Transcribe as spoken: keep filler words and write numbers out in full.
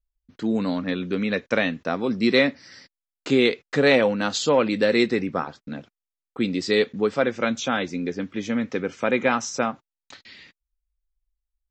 duemilaventuno, nel duemilatrenta, vuol dire che crea una solida rete di partner. Quindi se vuoi fare franchising semplicemente per fare cassa,